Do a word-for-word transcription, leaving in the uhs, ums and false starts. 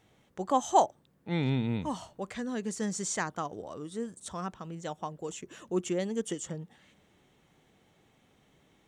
不够厚。嗯嗯嗯。哦，我看到一个真的是吓到我，我就是从他旁边这样晃过去，我觉得那个嘴唇